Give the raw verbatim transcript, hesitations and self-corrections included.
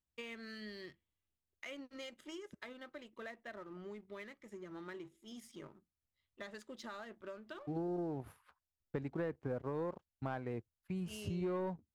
Em, en Netflix hay una película de terror muy buena que se llama Maleficio. ¿La has escuchado de pronto? Uf, película de terror, Y Maleficio.